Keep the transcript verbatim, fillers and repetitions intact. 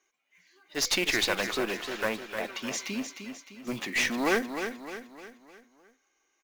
His teachers have included Frank Battisti, Gunther Schuller,